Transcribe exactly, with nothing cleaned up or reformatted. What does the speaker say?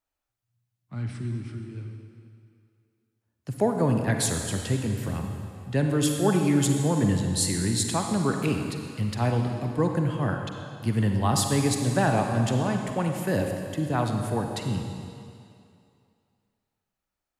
I freely forgive. The foregoing excerpts are taken from Denver's forty Years of Mormonism series, talk number eight, entitled A Broken Heart, given in Las Vegas, Nevada on July twenty-fifth, two thousand fourteen.